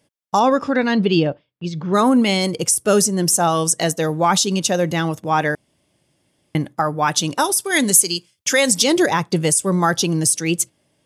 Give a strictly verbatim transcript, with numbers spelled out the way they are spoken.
all recorded on video. These grown men exposing themselves as they're washing each other down with water and are watching. Elsewhere in the city, transgender activists were marching in the streets.